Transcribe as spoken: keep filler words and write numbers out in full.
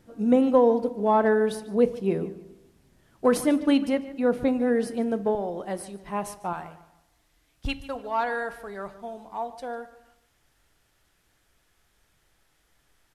mingled waters with you, or simply dip your fingers in the bowl as you pass by. Keep the water for your home altar,